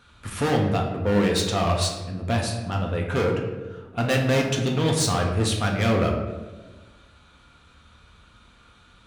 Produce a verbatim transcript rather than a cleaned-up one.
performed that laborious task in the best manner they could, and then made to the north side of Hispaniola.